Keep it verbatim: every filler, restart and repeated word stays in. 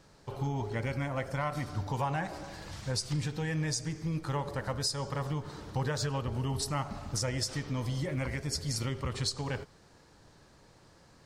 Jaderné elektrárny v Dukovanech s tím, že to je nezbytný krok, tak aby se opravdu podařilo do budoucna zajistit nový energetický zdroj pro Českou republiku.